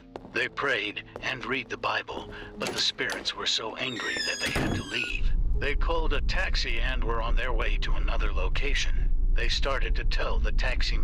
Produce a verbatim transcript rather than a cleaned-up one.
They prayed and read the Bible, but the spirits were so angry that they had to leave. They called a taxi and were on their way to another location. They started to tell the taxi